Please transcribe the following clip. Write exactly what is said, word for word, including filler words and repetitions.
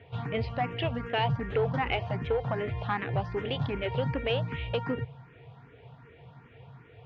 inspector विकास Dogra S H O police थाना वसूली के नेतृत्व में एक